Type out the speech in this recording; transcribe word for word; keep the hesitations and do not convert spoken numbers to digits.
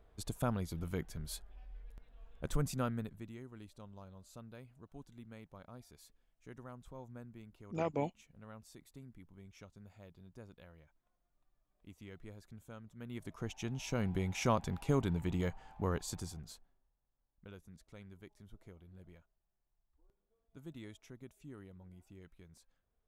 to families of the victims. A twenty-nine minute video released online on Sunday, reportedly made by ISIS, showed around twelve men being killed on the beach and around sixteen people being shot in the head in a desert area. Ethiopia has confirmed many of the Christians shown being shot and killed in the video were its citizens. Militants claim the victims were killed in Libya. The videos triggered fury among Ethiopians.